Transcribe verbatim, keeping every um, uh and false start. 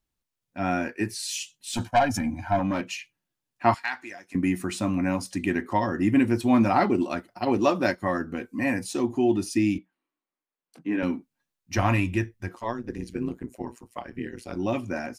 uh, it's surprising how much, how happy I can be for someone else to get a card, even if it's one that I would like. I would love that card, but man, it's so cool to see, you know, Johnny get the card that he's been looking for for five years. I love that.